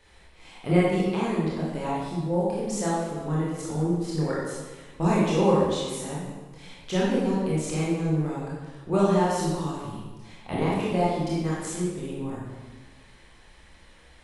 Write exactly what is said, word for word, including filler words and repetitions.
And at the end of that, he woke himself with one of his own snorts. "By George," he said, jumping up and standing on the rug, "we'll have some coffee." And after that, he did not sleep anymore.